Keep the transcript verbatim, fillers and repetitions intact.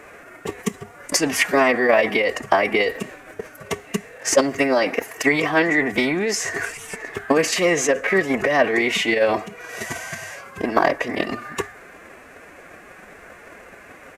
subscriber I get, I get something like three hundred views, which is a pretty bad ratio, in my opinion.